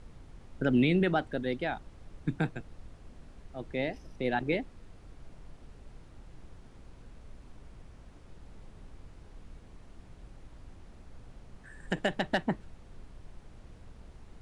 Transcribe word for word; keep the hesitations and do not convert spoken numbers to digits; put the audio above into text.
मतलब नींद में बात कर रहे हैं क्या? ओके, फिर आगे।